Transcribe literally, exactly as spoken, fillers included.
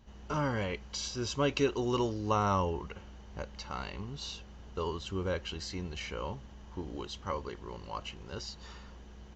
Alright, this might get a little loud at times. Those who have actually seen the show, who was probably everyone watching this,